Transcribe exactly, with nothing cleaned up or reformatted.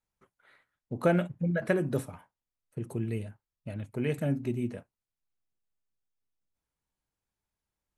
وكان كنا تالت دفعة في الكلية، يعني الكلية كانت جديدة.